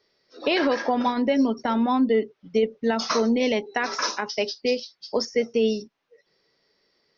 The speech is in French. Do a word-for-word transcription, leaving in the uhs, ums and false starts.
Il recommandait notamment de déplafonner les taxes affectées au C T I.